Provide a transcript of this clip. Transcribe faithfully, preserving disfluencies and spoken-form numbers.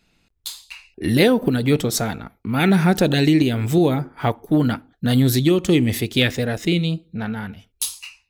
Leo kuna joto sana, maana hata dalili ya mvua hakuna na nyuzi joto imefikia thelathini na nane.